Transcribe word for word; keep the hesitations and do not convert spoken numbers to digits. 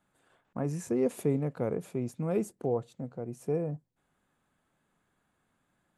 Mas isso aí é feio, né, cara? É feio. Isso não é esporte, né, cara? Isso é.